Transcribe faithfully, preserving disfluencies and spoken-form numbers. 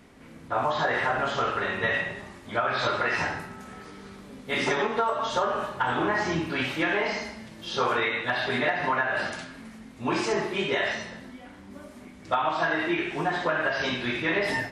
Vamos a dejarnos sorprender y va a haber sorpresa. El segundo son algunas intuiciones sobre las primeras moradas, muy sencillas. Vamos a decir unas cuantas intuiciones